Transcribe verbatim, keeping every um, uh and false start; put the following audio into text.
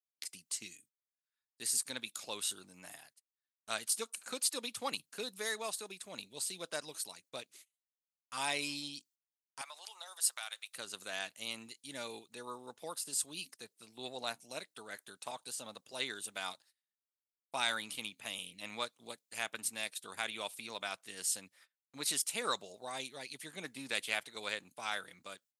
sixty-two. This is going to be closer than that. Uh, it still could still be twenty. Could very well still be twenty. We'll see what that looks like. But I, I'm a little nervous about it because of that. And, you know, there were reports this week that the Louisville athletic director talked to some of the players about firing Kenny Payne and what, what happens next, or how do you all feel about this? And which is terrible, right? Right. If you're going to do that, you have to go ahead and fire him. But